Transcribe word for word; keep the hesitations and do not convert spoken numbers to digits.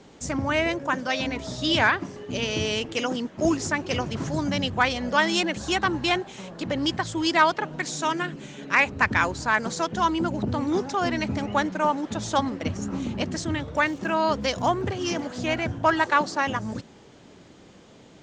Se mueven cuando hay energía eh, que los impulsan, que los difunden, y cuando hay energía también que permita subir a otras personas a esta causa. A nosotros, a mí me gustó mucho ver en este encuentro a muchos hombres. Este es un encuentro de hombres y de mujeres por la causa de las mujeres.